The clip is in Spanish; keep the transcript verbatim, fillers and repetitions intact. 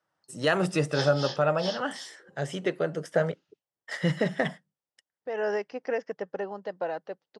Ya me estoy estresando para mañana más. Así te cuento que está mi ¿Pero de qué crees que te pregunten para te tú